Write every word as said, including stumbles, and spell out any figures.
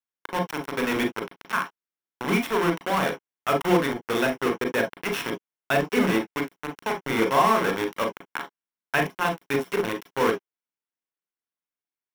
content of an image of a cat, we shall require, according to the letter of the definition, an image which is a copy of our image of the cat, and has this image for it.